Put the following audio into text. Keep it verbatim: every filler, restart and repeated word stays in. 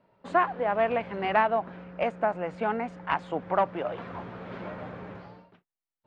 de haberle generado estas lesiones a su propio hijo.